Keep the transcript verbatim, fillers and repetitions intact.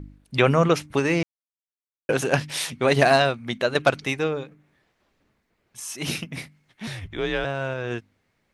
Yo no los pude, o sea, iba ya a mitad de partido, sí, iba ya